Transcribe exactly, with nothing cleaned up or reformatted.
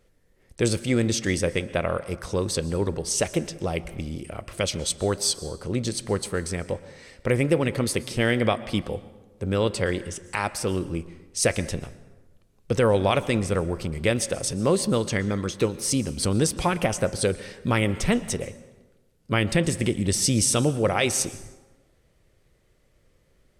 There's a few industries, I think, that are a close and notable second, like the uh, professional sports or collegiate sports, for example. But I think that when it comes to caring about people, the military is absolutely second to none. But there are a lot of things that are working against us, and most military members don't see them. So in this podcast episode, my intent today, my intent is to get you to see some of what I see.